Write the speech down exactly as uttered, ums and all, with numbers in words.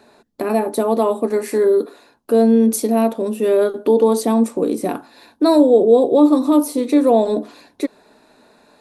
打打交道，或者是跟其他同学多多相处一下。那我我我很好奇，这种